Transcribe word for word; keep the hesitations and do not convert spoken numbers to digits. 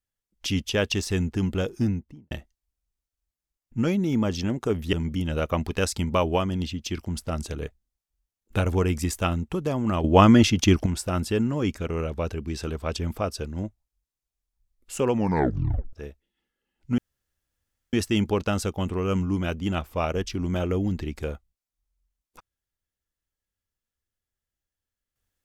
ci ceea ce se întâmplă în tine. Noi ne imaginăm că viem bine dacă am putea schimba oamenii și circumstanțele, dar vor exista întotdeauna oameni și circumstanțe noi cărora va trebui să le facem față, nu? Solomon, nu este important să controlăm lumea din afară, ci lumea lăuntrică.